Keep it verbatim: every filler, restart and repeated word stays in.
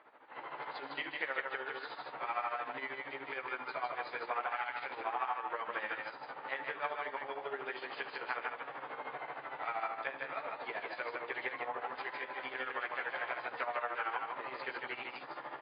So new characters, uh, new, new villains, obviously a lot of action, a lot of romance, and developing all the relationships that haven't uh, been developed yet. So we're going to get more intricate here. My character has a daughter now, and he's going to meet